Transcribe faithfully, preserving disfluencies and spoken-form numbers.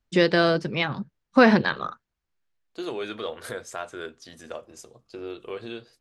觉得怎么样？会很难吗？就是我一直不懂那个刹车的机制到底是什么，就是我是